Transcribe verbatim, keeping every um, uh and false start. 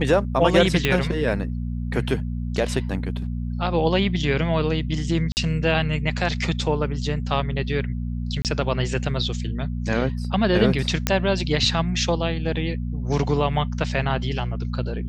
yapmayacağım ama Olayı gerçekten biliyorum. şey yani kötü. Gerçekten kötü. Abi olayı biliyorum. Olayı bildiğim için de hani ne kadar kötü olabileceğini tahmin ediyorum. Kimse de bana izletemez o filmi. Evet. Ama dediğim gibi Evet. Türkler birazcık yaşanmış olayları vurgulamakta fena değil anladığım kadarıyla.